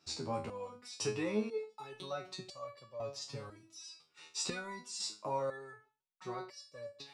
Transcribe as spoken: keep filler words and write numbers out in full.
About dogs. Today I'd like to talk about steroids. Steroids are drugs that